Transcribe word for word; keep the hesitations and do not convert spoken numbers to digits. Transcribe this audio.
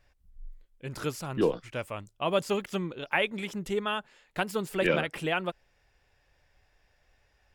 Interessant, ja. Stefan. Aber zurück zum eigentlichen Thema. Kannst du uns vielleicht ja. mal erklären, was